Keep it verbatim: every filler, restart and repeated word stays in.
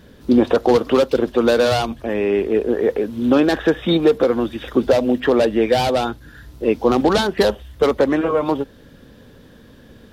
y nuestra cobertura territorial era eh, eh, eh, no inaccesible, pero nos dificultaba mucho la llegada eh, con ambulancias, pero también lo vemos